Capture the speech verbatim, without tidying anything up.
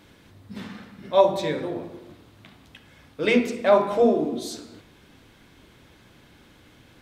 Aotearoa. Let our cause